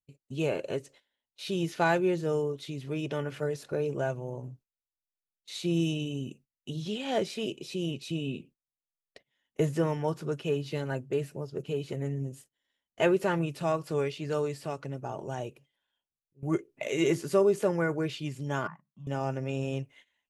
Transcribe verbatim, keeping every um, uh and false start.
Yeah, it's she's five years old. She's reading on the first grade level. She, yeah, she she she is doing multiplication, like basic multiplication, and it's, every time you talk to her, she's always talking about like, it's, it's always somewhere where she's not. You know what I mean?